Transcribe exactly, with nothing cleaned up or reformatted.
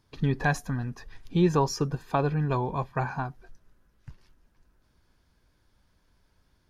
New Testament, he is also the father-in-law of Rahab.